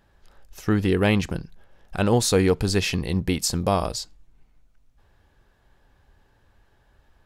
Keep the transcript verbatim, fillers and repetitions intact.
through the arrangement, and also your position in beats and bars.